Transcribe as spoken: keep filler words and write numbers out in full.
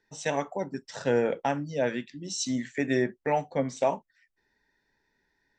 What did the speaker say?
Ça sert à quoi d'être euh, ami avec lui s'il fait des plans comme ça?